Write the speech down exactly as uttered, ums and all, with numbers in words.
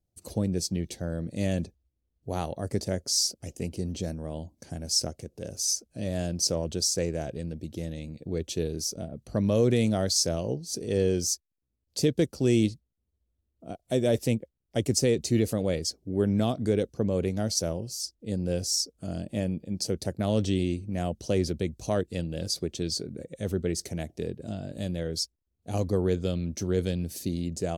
coined this new term. And wow, architects, I think in general, kind of suck at this. And so I'll just say that in the beginning, which is uh, promoting ourselves is typically, uh, I, I think I could say it two different ways. We're not good at promoting ourselves in this. Uh, and, and so technology now plays a big part in this, which is everybody's connected. Uh, and there's algorithm driven feeds out